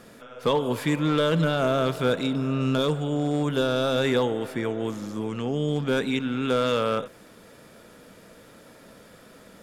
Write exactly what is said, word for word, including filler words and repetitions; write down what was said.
فاغفر لنا فإنه لا يغفر الذنوب إلا